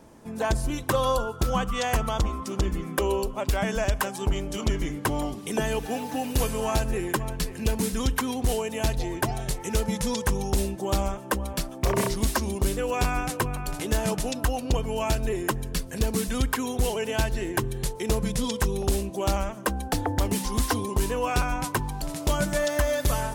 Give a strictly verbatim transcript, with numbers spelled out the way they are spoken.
That sweet love, what you am I mean to me bingo. I try life and zoom into me bingo. In a yo pum pum when me one day, and then we do two more when you are jade. You know be two two unkwa, but be true true me ne wa. In a yo pum pum when me one day, and then we do two more when you are jade. You know be two two unkwa, but be true true me ne wa. Forever.